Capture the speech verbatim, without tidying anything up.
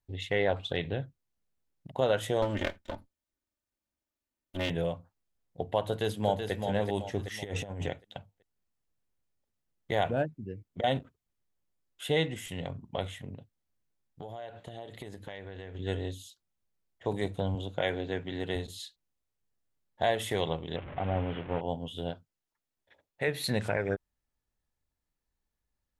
bir şey yapsaydı bu kadar şey olmayacaktı. Neydi o? O patates muhabbetine bu çöküşü yaşamayacaktı. Ya Belki de. ben şey düşünüyorum bak şimdi. Bu hayatta herkesi kaybedebiliriz. Çok yakınımızı kaybedebiliriz. Her şey olabilir. Anamızı, babamızı. Hepsini kaybedebiliriz.